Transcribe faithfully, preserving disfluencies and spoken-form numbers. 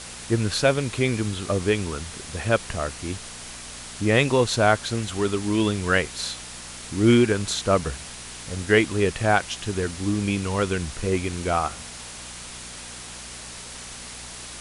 In the seven kingdoms of England, the Heptarchy, the Anglo-Saxons were the ruling race, rude and stubborn, and greatly attached to their gloomy northern pagan god.